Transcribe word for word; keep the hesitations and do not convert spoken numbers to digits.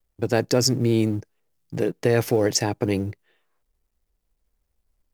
but that doesn't mean that therefore it's happening